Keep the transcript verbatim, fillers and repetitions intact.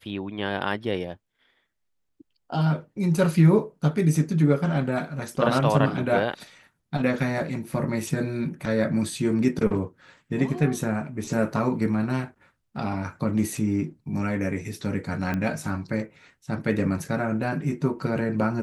view-nya aja ya. Eh, interview, tapi di situ juga kan ada restoran sama Restoran ada juga. ada kayak information kayak museum gitu. Jadi kita Oh, bisa bisa tahu gimana uh, kondisi mulai dari histori Kanada sampai sampai zaman sekarang dan itu keren banget